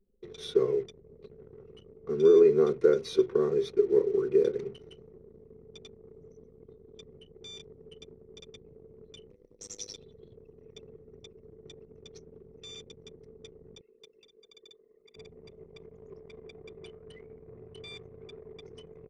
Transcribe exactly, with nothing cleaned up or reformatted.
So I'm really not that surprised at what we're getting.